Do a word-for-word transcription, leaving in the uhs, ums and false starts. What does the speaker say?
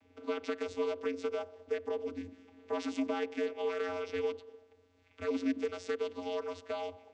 Lapsake svoga princeda ne probudi. Prošle su bajke, ovo je realan život. Preuzmite na sebe odgovornost kao